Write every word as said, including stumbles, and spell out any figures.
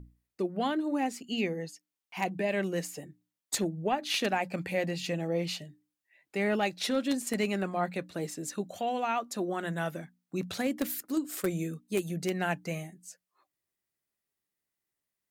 The one who has ears had better listen. To what should I compare this generation? They are like children sitting in the marketplaces who call out to one another. We played the flute for you, yet you did not dance.